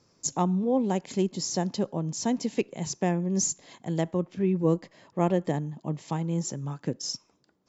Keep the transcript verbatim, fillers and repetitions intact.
are more likely to centre on scientific experiments and laboratory work rather than on finance and markets